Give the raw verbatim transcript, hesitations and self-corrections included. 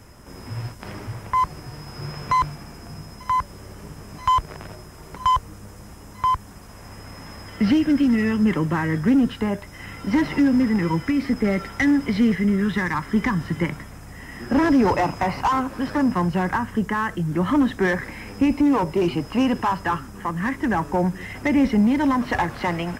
zeventien uur middelbare Greenwich tijd, zes uur Midden-Europese tijd en zeven uur Zuid-Afrikaanse tijd. Radio R S A, de stem van Zuid-Afrika in Johannesburg, heet u op deze tweede paasdag van harte welkom bij deze Nederlandse uitzending